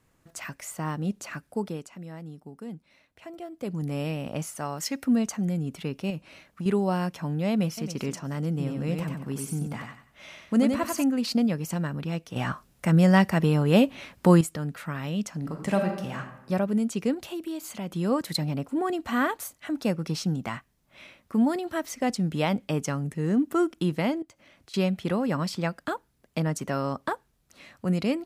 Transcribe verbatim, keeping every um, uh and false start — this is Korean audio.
작사 및 작곡에 참여한 이 곡은 편견 때문에 애써 슬픔을 참는 이들에게 위로와 격려의 메시지를 전하는 내용을 담고 있습니다. 오늘 팝스 잉글리시는 여기서 마무리할게요. 카밀라 카베오의 Boys Don't Cry 전곡 들어볼게요. 여러분은 지금 케이비에스 라디오 조정현의 굿모닝 팝스 함께하고 계십니다. 굿모닝 팝스가 준비한 애정 듬뿍 이벤트 지엠피로 영어 실력 업, 에너지도 업. 오늘은